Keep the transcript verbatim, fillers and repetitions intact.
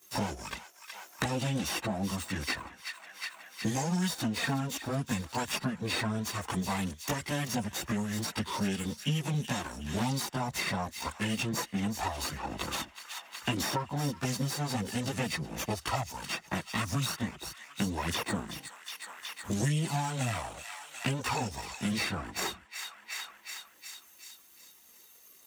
Forward, building a stronger future. Motorist Insurance Group and Upstreet Insurance have combined decades of experience to create an even better one-stop shop for agents and policyholders, encircling businesses and individuals with coverage at every step in life's journey. We are now Encova Insurance.